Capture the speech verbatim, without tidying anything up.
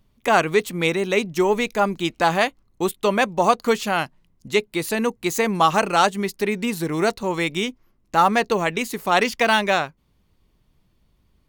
ਘਰ ਵਿੱਚ ਮੇਰੇ ਲਈ ਜੋ ਵੀ ਕੰਮ ਕੀਤਾ ਹੈ, ਉਸ ਤੋਂ ਮੈਂ ਬਹੁਤ ਖੁਸ਼ ਹਾਂ। ਜੇ ਕਿਸੇ ਨੂੰ ਕਿਸੇ ਮਾਹਰ ਰਾਜ ਮਿਸਤਰੀ ਦੀ ਜ਼ਰੂਰਤ ਹੋਵੇਗੀ, ਤਾਂ ਮੈਂ ਤੁਹਾਡੀ ਸਿਫ਼ਾਰਿਸ਼ ਕਰਾਂਗਾ।